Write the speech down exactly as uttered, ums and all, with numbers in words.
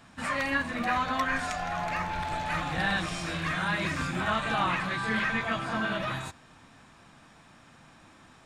Hands, any dog owners? Yes, nice. We love dogs. Make sure you pick up some of them.